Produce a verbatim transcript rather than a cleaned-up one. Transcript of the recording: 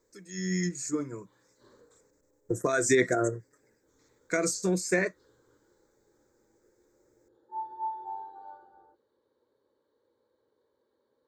de junho. Vou fazer, cara. Cara, são sete.